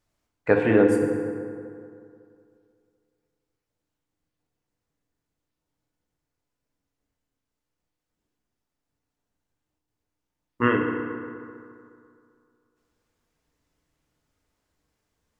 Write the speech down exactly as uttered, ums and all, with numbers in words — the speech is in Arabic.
كفريلانسر. امم.